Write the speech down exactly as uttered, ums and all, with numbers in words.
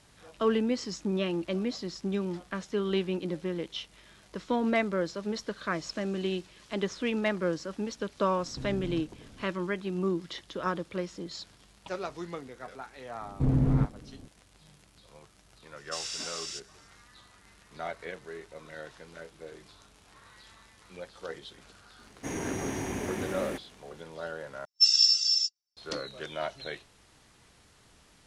Only Missus Nyang and Missus Nhung are still living in the village. The four members of Mister Khai's family and the three members of Mister To's family have already moved to other places. Rất là vui mừng được gặp lại bà và chị. You know, you also know that not every American that day went crazy. More than us, more than Larry and I, uh, did not take